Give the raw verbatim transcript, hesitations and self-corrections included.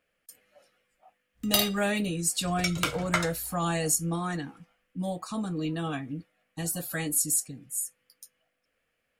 Mayrones joined the order of Friars Minor, more commonly known as the Franciscans.